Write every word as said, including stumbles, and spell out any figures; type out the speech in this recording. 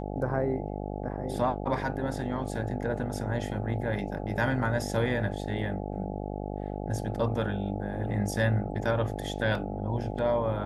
ده حقيقي. ده حقيقي. صعب حد مثلا يقعد سنتين تلاتة مثلا عايش في أمريكا يت- بيتعامل مع ناس سوية نفسيا، ناس بتقدر ال- الإنسان، بتعرف تشتغل، ملهوش دعوة